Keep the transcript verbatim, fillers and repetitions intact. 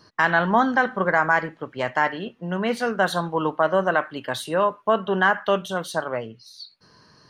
En el món del programari propietari, només el desenvolupador de l'aplicació pot donar tots els serveis.